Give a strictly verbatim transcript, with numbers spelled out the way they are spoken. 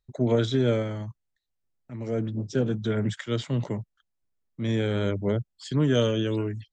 encouragé à, à me réhabiliter à l'aide de la musculation, quoi. Mais euh, ouais. Sinon, il y a, il y a,